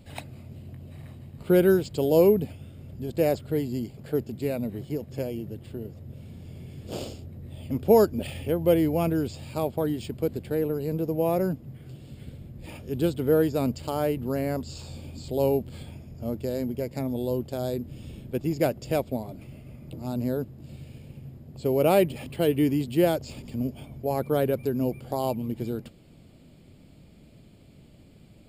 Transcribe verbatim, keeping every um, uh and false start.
critters to load. Just ask Crazy Kurt the janitor, he'll tell you the truth. Important, everybody wonders how far you should put the trailer into the water. It just varies on tide, ramps, slope. Okay, we got kind of a low tide, but these got Teflon on here. So what I try to do, these jets can walk right up there no problem because they're